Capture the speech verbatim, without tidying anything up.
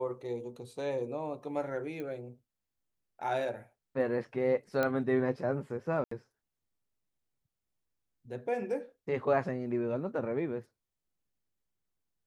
porque yo qué sé, no, es que me reviven. A ver, Pero es que solamente hay una chance, ¿sabes? depende. Si juegas en individual no te revives.